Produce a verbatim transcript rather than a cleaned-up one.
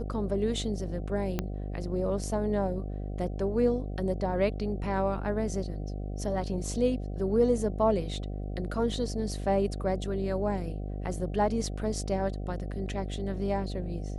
the convolutions of the brain, as we also know that the will and the directing power are resident, so that in sleep the will is abolished and consciousness fades gradually away, as the blood is pressed out by the contraction of the arteries.